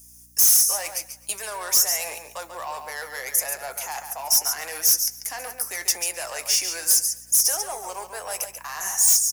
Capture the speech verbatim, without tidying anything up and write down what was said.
like, even though we're saying, like, we're all very, very excited about Cat False nine, it was kind of clear to me that, like, she was still in a little bit, like, ass